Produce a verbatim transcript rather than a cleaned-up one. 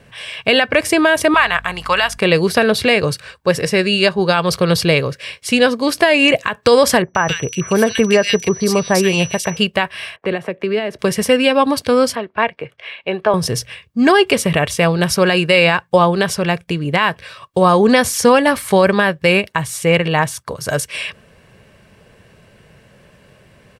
En la próxima semana, a Nicolás, que le gustan los Legos, pues ese día jugamos con los Legos. Si nos gusta ir a todos al parque, y fue una actividad que pusimos ahí en esta cajita de las actividades, pues ese día vamos todos al parque. Entonces, no hay que cerrarse a una sola idea o a una sola actividad o a una sola forma de hacer las cosas.